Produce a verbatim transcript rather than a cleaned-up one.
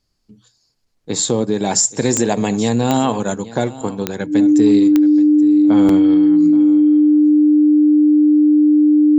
eso de las tres de la mañana, hora local, cuando de repente uh,